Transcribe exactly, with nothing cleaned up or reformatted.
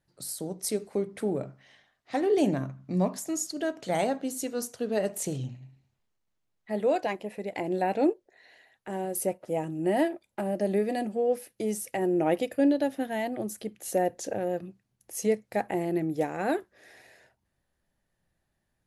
Soziokultur. Hallo Lena, magst uns du da gleich ein bisschen was drüber erzählen? Hallo, danke für die Einladung. Äh, sehr gerne. Äh, der Löwinnenhof ist ein neu gegründeter Verein. Uns gibt es seit äh, circa einem Jahr.